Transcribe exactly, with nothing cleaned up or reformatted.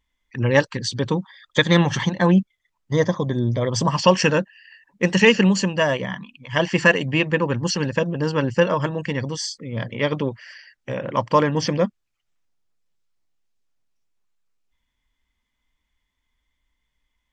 الريال كسبته، كنت شايف ان هي مرشحين قوي ان هي تاخد الدوري، بس ما حصلش ده. انت شايف الموسم ده يعني هل في فرق كبير بينه وبين الموسم اللي فات بالنسبه للفرقه، وهل ممكن ياخدوا س- يعني ياخدوا آه، الابطال الموسم ده؟